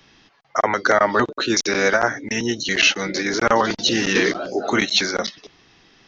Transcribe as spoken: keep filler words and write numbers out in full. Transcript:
amagambo yo kwizera n inyigisho nziza wagiye ukurikiza